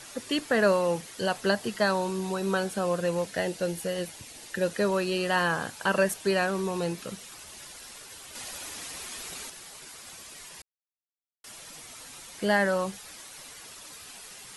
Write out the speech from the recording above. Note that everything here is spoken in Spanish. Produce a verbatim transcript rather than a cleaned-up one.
ti, pero la plática un muy mal sabor de boca, entonces creo que voy a ir a, a respirar un momento. Claro.